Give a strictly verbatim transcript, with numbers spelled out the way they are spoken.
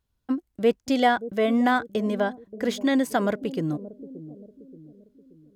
വെറ്റില, വെണ്ണ എന്നിവ കൃഷ്ണനു സമർപ്പിക്കുന്നു.